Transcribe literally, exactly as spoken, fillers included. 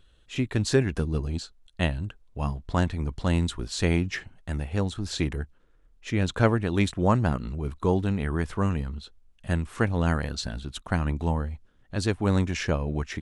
She considered the lilies, and, while planting the plains with sage and the hills with cedar, she has covered at least one mountain with golden erythroniums and fritillarias as its crowning glory, as if willing to show what she